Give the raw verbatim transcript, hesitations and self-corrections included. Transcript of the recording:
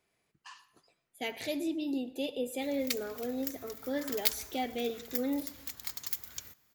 Sa crédibilité est sérieusement remise en cause lorsqu'Abel Koontz